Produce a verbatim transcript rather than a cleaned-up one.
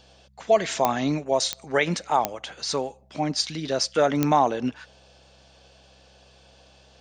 Qualifying was rained out, so points leader Sterling Marlin